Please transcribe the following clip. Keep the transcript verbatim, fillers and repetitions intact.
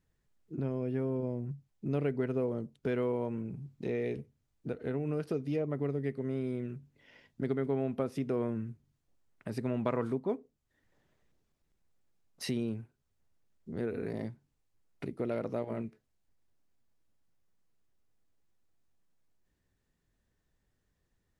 No, yo no recuerdo, weón, pero mm, eh, de- en uno de estos días me acuerdo que comí, me comí como un pancito, mm, así como un barro luco. Sí, eh, rico la verdad, weón.